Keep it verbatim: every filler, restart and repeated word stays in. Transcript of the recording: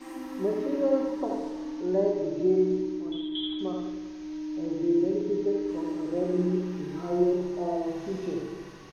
Material stocks lagged gains on month as they benefited from a rally in iron ore futures.